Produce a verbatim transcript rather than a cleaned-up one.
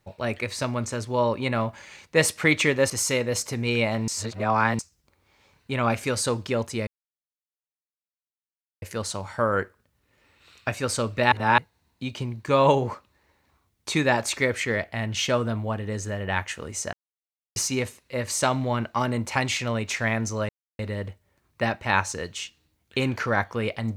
Like if someone says, well, you know, this preacher, this to say this to me, and you know, I, you know, I feel so guilty. I feel so hurt. I feel so bad. That you can go to that scripture and show them what it is that it actually says. See if, if someone unintentionally translated that passage incorrectly and